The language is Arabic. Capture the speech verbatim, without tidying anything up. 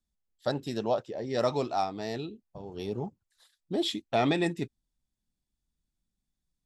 فانت دلوقتي اي رجل اعمال او غيره، ماشي اعملي انت